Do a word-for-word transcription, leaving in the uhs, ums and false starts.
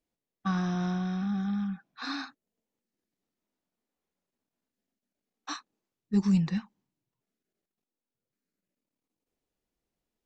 아. 외국인데요?